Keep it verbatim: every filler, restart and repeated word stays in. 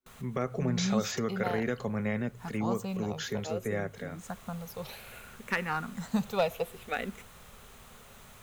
Va començar la seva carrera com a nena actriu a produccions de teatre. Keine Ahnung. Du weißt, was ich meine.